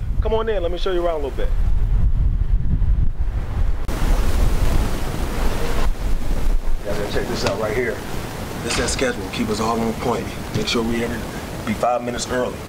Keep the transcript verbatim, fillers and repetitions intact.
Come on in, let me show you around a little bit. You gotta check this out right here. This is that schedule, keep us all on point. Make sure we ever be five minutes early.